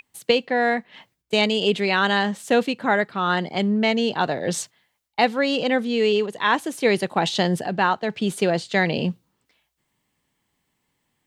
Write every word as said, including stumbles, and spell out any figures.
Baker, Danny Adriana, Sophie Carter-Kahn, and many others. Every interviewee was asked a series of questions about their P C O S journey.